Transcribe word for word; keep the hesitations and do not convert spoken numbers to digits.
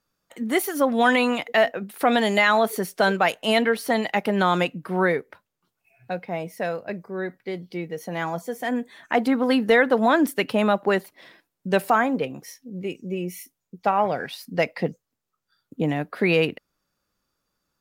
This is a warning uh, from an analysis done by Anderson Economic Group. Okay, so a group did do this analysis, and I do believe they're the ones that came up with the findings, the, these dollars that could, you know, create